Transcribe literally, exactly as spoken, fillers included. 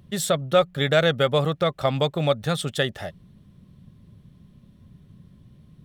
ଇ ଶବ୍ଦ କ୍ରୀଡ଼ାରେ ବ୍ୟବହୃତ ଖମ୍ବକୁ ମଧ୍ୟ ସୂଚାଇଥାଏ ।